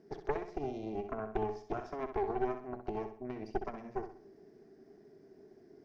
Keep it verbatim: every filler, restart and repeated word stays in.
después y como pues ya se me pegó, ya como que ya me vicié también esas